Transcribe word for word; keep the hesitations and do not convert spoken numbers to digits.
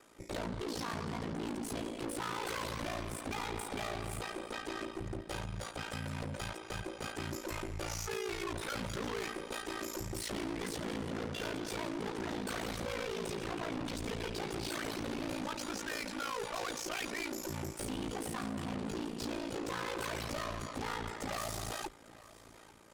Don't be shy, let the music inside. Dance, dance, dance. See, you can do it. Swing is when your dance on the ground. It's very easy, come on, just take a gentle swing. Watch the stage now, how exciting! See the sound and reach it in time. Tap, tap, tap.